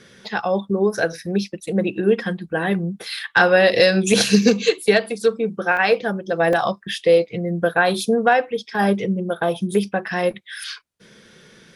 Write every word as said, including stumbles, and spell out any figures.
auch los, also für mich wird sie immer die Öltante bleiben, aber ähm, sie, sie hat sich so viel breiter mittlerweile aufgestellt in den Bereichen Weiblichkeit, in den Bereichen Sichtbarkeit.